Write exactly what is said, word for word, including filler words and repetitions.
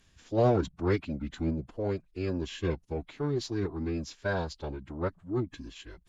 Flow is breaking between the point and the ship, though curiously it remains fast on a direct route to the ship.